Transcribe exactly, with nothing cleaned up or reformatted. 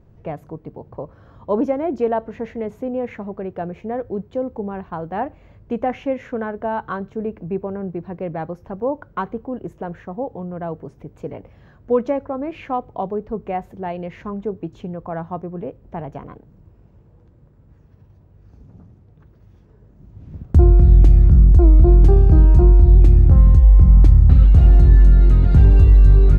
Gas কর্তৃপক্ষ। অভিযানে জেলা প্রশাসনের সিনিয়র সহকারী কমিশনার উজ্জ্বল কুমার হালদার, তিতাসের সোনারগাঁ আঞ্চলিক বিপণন বিভাগের ব্যবস্থাপক আতিকুল ইসলাম সহ অন্যরা উপস্থিত ছিলেন। পর্যায়ক্রমে সব অবৈধ গ্যাস লাইনের সংযোগ বিচ্ছিন্ন করা হবে বলে তারা জানান।